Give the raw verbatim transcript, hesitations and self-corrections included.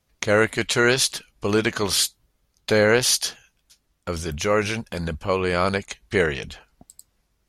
Caricaturist, political satirist of the Georgian and Napoleonic period.